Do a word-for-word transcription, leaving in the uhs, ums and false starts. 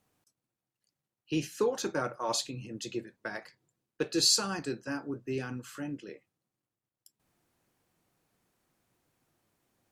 He thought about asking him to give it back, but decided that would be unfriendly.